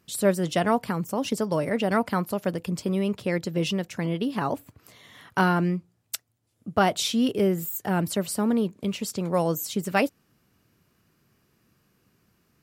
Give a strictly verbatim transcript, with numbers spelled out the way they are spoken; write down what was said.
She serves as general counsel. She's a lawyer, general counsel for the Continuing Care Division of Trinity Health. Um, but she is um, serves so many interesting roles. She's a vice